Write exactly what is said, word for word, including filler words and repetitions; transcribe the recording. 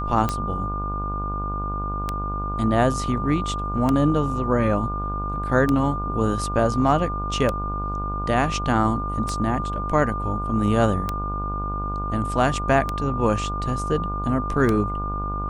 possible. And as he reached one end of the rail, the cardinal, with a spasmodic chip, dashed down and snatched a particle from the other, and flashed back to the bush, tested and approved